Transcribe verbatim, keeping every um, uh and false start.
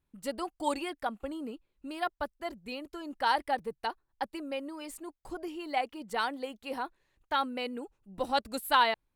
ਜਦੋਂ courier company ਨੇ ਮੇਰਾ ਪੱਤਰ ਦੇਣ ਤੋਂ ਇਨਕਾਰ ਕਰ ਦਿੱਤਾ ਅਤੇ ਮੈਨੂੰ ਇਸ ਨੂੰ ਖੁਦ ਹੀ ਲੈ ਕੇ ਜਾਣ ਲਈ ਕਿਹਾ ਤਾਂ ਮੈਨੂੰ ਬਹੁਤ ਗੁੱਸਾ ਆਇਆ।